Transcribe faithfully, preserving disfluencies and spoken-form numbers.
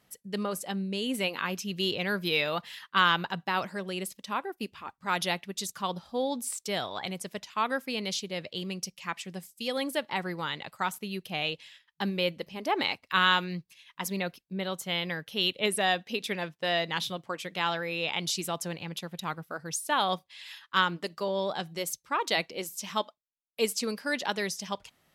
the most amazing I T V interview um, about her latest photography po- project, which is called Hold Still. And it's a photography initiative aiming to capture the feelings of everyone across the U K amid the pandemic. Um, as we know, Middleton, or Kate, is a patron of the National Portrait Gallery, and she's also an amateur photographer herself. Um, the goal of this project is to help, is to encourage others to help